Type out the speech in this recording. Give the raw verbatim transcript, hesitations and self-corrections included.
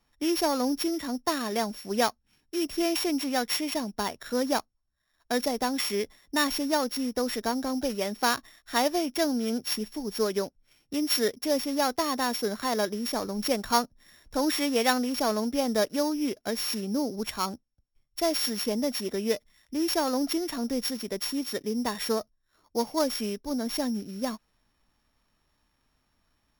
李小龙经常大量服药，一天甚至要吃上百颗药。而在当时，那些药剂都是刚刚被研发，还未证明其副作用，因此这些药大大损害了李小龙健康，同时也让李小龙变得忧郁而喜怒无常。在死前的几个月，李小龙经常对自己的妻子琳达说：“我或许不能像你一样